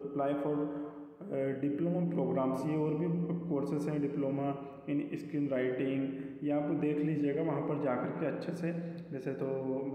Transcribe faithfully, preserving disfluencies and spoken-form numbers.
Apply for diploma programmes, ये और भी कोर्सेस हैं डिप्लोमा इन स्क्रीन राइटिंग, ये आप देख लीजिएगा वहाँ पर जाकर के अच्छे से। जैसे तो